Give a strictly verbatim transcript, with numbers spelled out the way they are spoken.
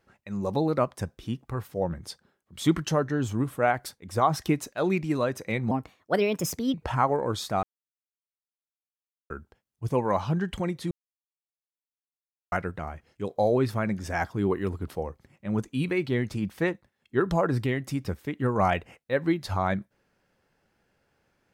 and level it up to peak performance. From superchargers, roof racks, exhaust kits, L E D lights, and more. Whether you're into speed, power, or style, with over one hundred twenty-two ride or die, you'll always find exactly what you're looking for. And with eBay Guaranteed Fit, your part is guaranteed to fit your ride every time.